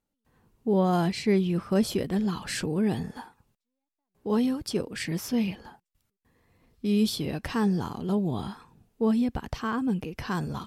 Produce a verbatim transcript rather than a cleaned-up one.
我是雨和雪的老熟人了，我有九十岁了。雨雪看老了我，我也把他们给看老